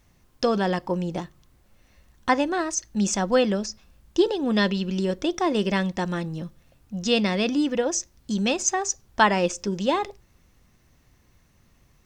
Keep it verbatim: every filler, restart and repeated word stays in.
toda la comida. Además, mis abuelos tienen una biblioteca de gran tamaño, llena de libros y mesas para estudiar.